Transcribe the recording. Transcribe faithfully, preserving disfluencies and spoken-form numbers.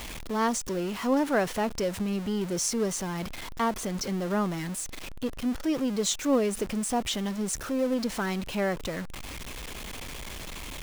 Lastly, however effective may be the suicide absent in the romance, it completely destroys the conception of his clearly defined character.